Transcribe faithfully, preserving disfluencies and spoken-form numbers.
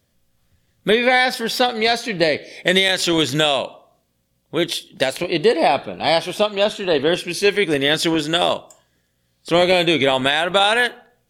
Maybe I asked for something yesterday and the answer was no, which that's what it did happen. I asked for something yesterday very specifically and the answer was no. So what am I going to do? Get all mad about it?